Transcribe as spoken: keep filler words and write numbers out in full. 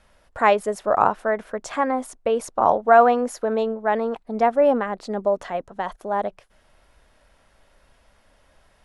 Prizes were offered for tennis, baseball, rowing, swimming, running, and every imaginable type of athletic.